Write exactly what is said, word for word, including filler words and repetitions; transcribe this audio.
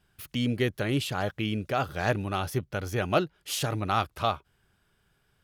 Team کے تئیں شائقین کا غیر مناسب طرز عمل شرمناک تھا۔